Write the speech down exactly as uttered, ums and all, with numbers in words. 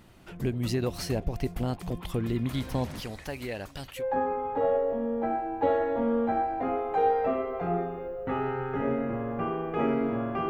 Le musée d'Orsay a porté plainte contre les militantes qui ont tagué à la peinture.